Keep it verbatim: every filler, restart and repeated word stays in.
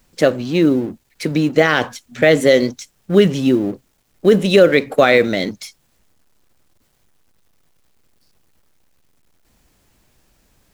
of you to be that present with you, with your requirement.